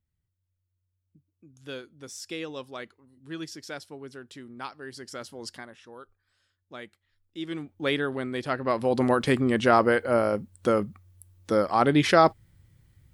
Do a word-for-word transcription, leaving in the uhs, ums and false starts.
the the scale of like really successful wizard to not very successful is kind of short. Like even later when they talk about Voldemort taking a job at uh, the the oddity shop,